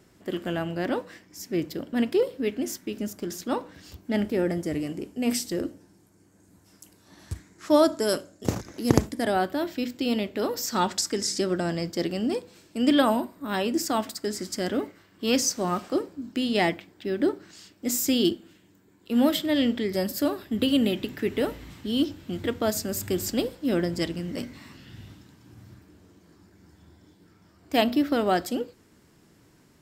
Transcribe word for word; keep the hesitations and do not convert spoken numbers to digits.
అబ్దుల్ కలాం గారు స్పీచ్ మనకి వీటిని స్పీకింగ్ స్కిల్స్లో మనకి ఇవ్వడం జరిగింది. నెక్స్ట్ ఫోర్త్ యూనిట్ తర్వాత ఫిఫ్త్ యూనిట్ సాఫ్ట్ స్కిల్స్ ఇవ్వడం అనేది జరిగింది. ఇందులో ఐదు సాఫ్ట్ స్కిల్స్ ఇచ్చారు. ఏ స్వాక్, B attitude, C emotional intelligence, D నెటిక్విట్, ఈ ఇంటర్పర్సనల్ స్కిల్స్ని ఇవ్వడం జరిగింది. Thank you for watching.